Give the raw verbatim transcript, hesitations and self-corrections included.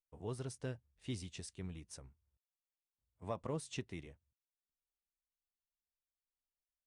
возраста физическим лицам. Вопрос четыре.